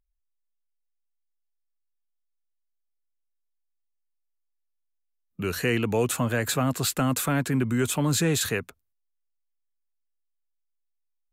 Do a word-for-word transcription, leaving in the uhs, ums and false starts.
De gele boot van Rijkswaterstaat vaart in de buurt van een zeeschip.